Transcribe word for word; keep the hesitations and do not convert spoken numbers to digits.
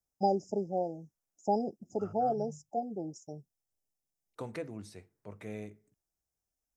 Como el frijol. Son Ah, frijoles con dulce. ¿con qué dulce? Porque